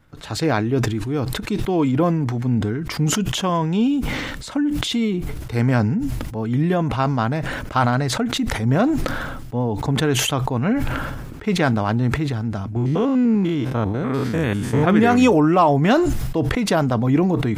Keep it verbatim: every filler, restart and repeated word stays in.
자세히 알려드리고요. 특히 또 이런 부분들 중수청이 설치되면 뭐 일 년 반 만에 반 안에 설치되면 뭐 검찰의 수사권을 폐지한다, 완전히 폐지한다. 뭐 이런 법령이 올라오면 또 폐지한다. 뭐 이런 것도 있고.